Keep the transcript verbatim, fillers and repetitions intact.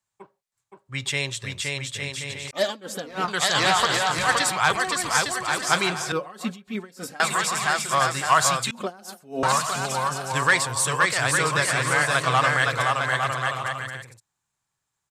We changed things. We changed, changed, changed. I understand. I understand. Yeah, yeah, yeah. Participate. I participate. I participate. I mean, the R C G P races have, races have uh, the R C two class for, for the racers. So, racers. I know that, I know that like a lot of American, like a lot of American.